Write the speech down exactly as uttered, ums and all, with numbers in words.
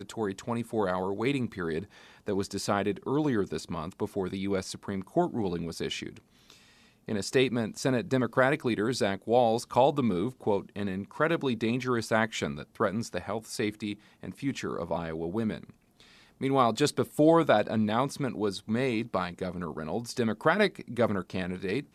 mandatory twenty-four hour waiting period that was decided earlier this month before the U S Supreme Court ruling was issued. In a statement, Senate Democratic leader Zach Wahls called the move, quote, an incredibly dangerous action that threatens the health, safety, and future of Iowa women. Meanwhile, just before that announcement was made by Governor Reynolds, Democratic governor candidate